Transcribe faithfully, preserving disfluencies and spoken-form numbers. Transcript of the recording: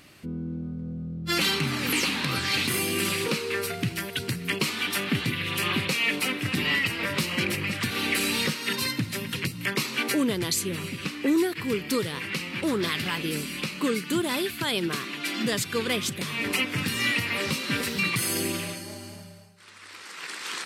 Una nació, una cultura, una ràdio. Cultura F M. Descobreix-te.